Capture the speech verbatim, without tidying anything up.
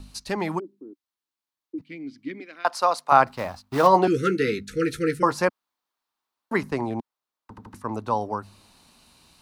It's Timmy Whispers, King's Give Me the Hot Sauce podcast. The all-new Hyundai twenty twenty-four, everything you need from the dull work.